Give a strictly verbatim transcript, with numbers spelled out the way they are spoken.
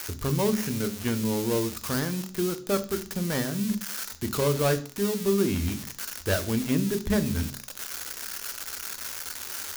the promotion of General Rosecrans to a separate command, because I still believe that when independence